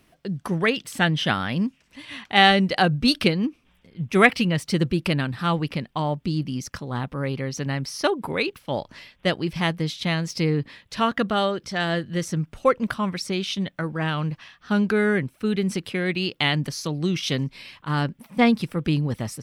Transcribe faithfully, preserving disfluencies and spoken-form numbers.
great sunshine and a beacon, directing us to the beacon on how we can all be these collaborators. And I'm so grateful that we've had this chance to talk about uh, this important conversation around hunger and food insecurity and the solution. Uh, thank you for being with us.